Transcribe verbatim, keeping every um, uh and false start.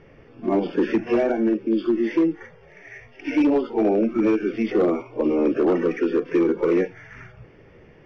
Vamos a decir claramente insuficiente. Hicimos como un primer ejercicio cuando llegó el ocho de septiembre por allá,